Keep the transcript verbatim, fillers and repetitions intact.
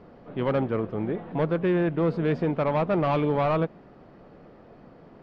ఇవ్వడం జరుగుతుంది. మొదటి డోసు వేసిన తర్వాత నాలుగు వారాల